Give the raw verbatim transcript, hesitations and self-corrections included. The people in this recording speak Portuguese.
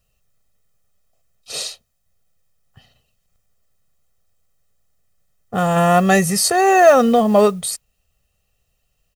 Ah, mas isso é normal.